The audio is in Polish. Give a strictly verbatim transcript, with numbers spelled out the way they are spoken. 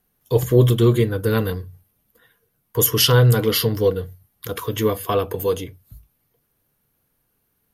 O wpół do drugiej nad ranem posłyszałem nagle szum wody. Nadchodziła fala powodzi.